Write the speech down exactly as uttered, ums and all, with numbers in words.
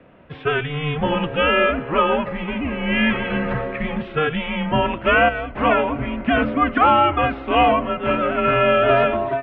سلیم القلب را بین که این سلیم القلب را بین که از کجا بس آمده